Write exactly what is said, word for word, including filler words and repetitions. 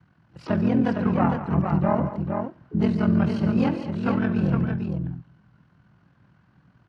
S'havien de trobar al Tirol des d'on marxarien sobre Viena.